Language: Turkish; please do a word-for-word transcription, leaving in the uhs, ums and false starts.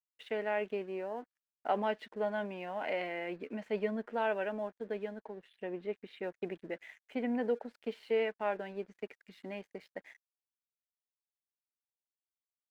Şeyler geliyor ama açıklanamıyor. Eee, y mesela yanıklar var ama ortada yanık oluşturabilecek bir şey yok gibi gibi. Filmde dokuz kişi, pardon yedi sekiz kişi neyse işte